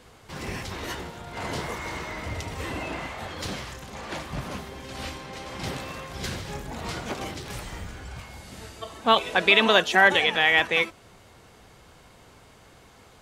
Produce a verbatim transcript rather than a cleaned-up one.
Well, I beat him with a charging attack, I think.